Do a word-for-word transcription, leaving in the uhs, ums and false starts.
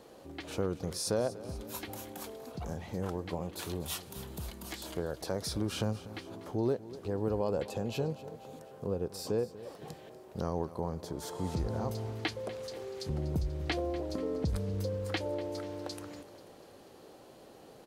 So everything's set. And here we're going to spray our tack solution, pull it, get rid of all that tension, let it sit. Now we're going to squeegee it out.